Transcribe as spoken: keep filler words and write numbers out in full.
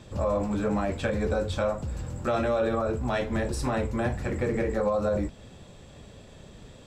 आ, मुझे माइक चाहिए था अच्छा, पुराने वाले माइक में इस माइक में खर खर करके आवाज़ आ रही थी।